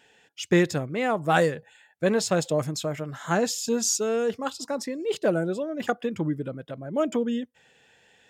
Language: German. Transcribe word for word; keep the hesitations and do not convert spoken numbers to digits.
später mehr, weil, wenn es heißt Dolphins Drive, dann heißt es, äh, ich mache das Ganze hier nicht alleine, sondern ich habe den Tobi wieder mit dabei. Moin, Tobi.